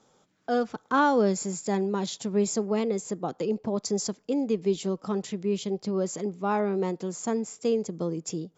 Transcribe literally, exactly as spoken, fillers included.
Earth Hours has done much to raise awareness about the importance of individual contribution towards environmental sustainability.